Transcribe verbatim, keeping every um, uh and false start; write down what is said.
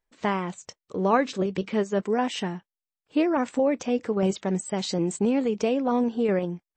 fast, largely because of Russia. Here are four takeaways from Sessions' nearly day-long hearing.